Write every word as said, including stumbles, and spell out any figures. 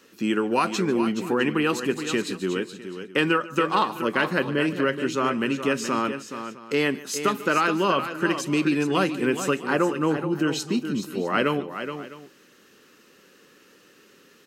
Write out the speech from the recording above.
theater, watching the movie before anybody else gets a chance to do it, and they're they're off. Like, I've had many directors on, many guests on, and stuff that I love, critics maybe didn't like, and it's like, I don't know who they're speaking for. I don't.